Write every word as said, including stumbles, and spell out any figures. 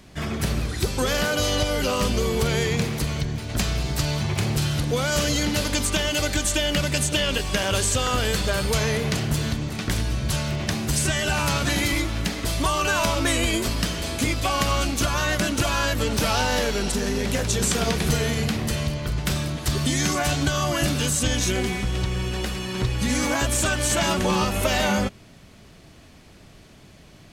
Red alert on the way. Well, you never could stand, never could stand, never could stand it that I saw it that way. C'est la vie, mon ami. Keep on driving, driving, driving till you get yourself free. You had no indecision. You had such savoir-faire.